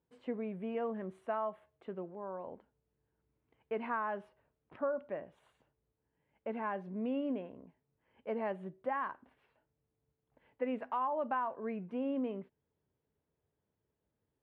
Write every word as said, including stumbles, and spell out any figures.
to reveal himself to the world. It has purpose. It has meaning. It has depth. That he's all about redeeming